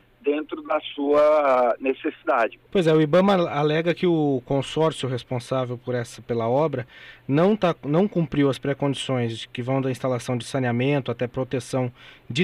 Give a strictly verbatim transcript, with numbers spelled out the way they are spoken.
dentro da sua necessidade. Pois é, o IBAMA alega que o consórcio responsável por essa, pela obra não, tá, não cumpriu as pré-condições que vão da instalação de saneamento até proteção de